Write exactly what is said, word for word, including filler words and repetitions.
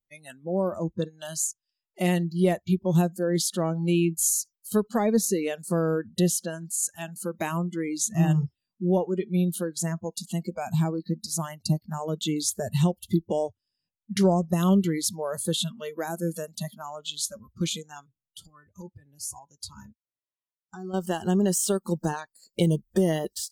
and more openness. And yet people have very strong needs for privacy and for distance and for boundaries. Mm. And what would it mean, for example, to think about how we could design technologies that helped people draw boundaries more efficiently rather than technologies that were pushing them toward openness all the time? I love that. And I'm going to circle back in a bit